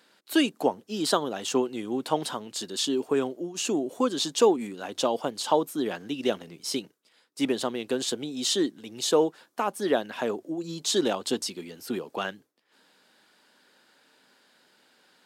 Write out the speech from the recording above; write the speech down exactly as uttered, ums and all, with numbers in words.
最广义上来说，女巫通常指的是会用巫术或者是咒语来召唤超自然力量的女性，基本上面跟神秘仪式、灵修、大自然还有巫医治疗这几个元素有关。